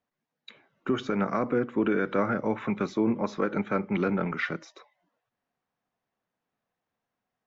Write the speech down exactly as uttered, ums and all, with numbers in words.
Durch seine Arbeit wurde er daher auch von Personen aus weit entfernten Ländern geschätzt.